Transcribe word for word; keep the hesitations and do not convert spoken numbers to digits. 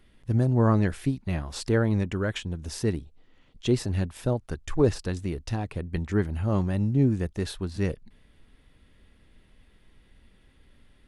The men were on their feet now, staring in the direction of the city. Jason had felt the twist as the attack had been driven home and knew that this was it.